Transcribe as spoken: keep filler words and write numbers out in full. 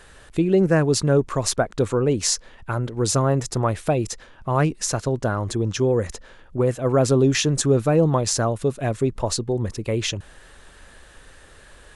Feeling there was no prospect of release, and resigned to my fate, I settled down to endure it, with a resolution to avail myself of every possible mitigation.